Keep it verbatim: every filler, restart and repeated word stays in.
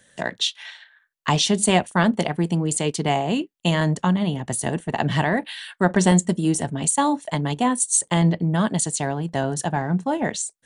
research. I should say up front that everything we say today, and on any episode for that matter, represents the views of myself and my guests and not necessarily those of our employers.